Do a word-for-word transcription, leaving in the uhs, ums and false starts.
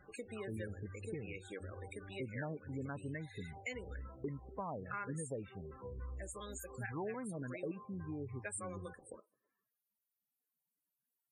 It could be a villain. It could be a hero. It could be a hero. Ignite the imagination. Anyone. Inspire Honestly, innovation. As long as the clap Drawing on an eighty-year history. That's all I'm looking for.